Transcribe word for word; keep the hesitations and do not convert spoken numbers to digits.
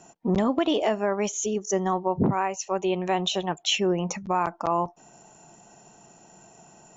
Nobody ever received the Nobel Prize for the invention of chewing tobacco.